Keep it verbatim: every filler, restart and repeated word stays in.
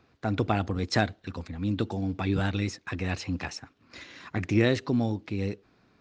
tanto para aprovechar el confinamiento como para ayudarles a quedarse en casa. Actividades como que